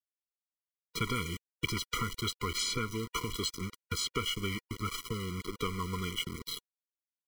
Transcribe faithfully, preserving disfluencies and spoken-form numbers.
Today, it is practiced by several Protestant, especially Reformed denominations.